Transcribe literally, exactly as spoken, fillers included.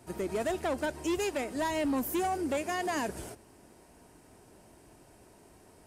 Lotería del Cauca y vive la emoción de ganar.